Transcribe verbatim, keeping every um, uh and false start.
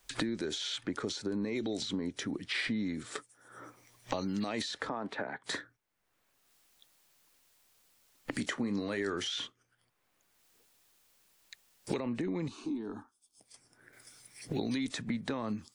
do this because it enables me to achieve a nice contact between layers. What I'm doing here will need to be done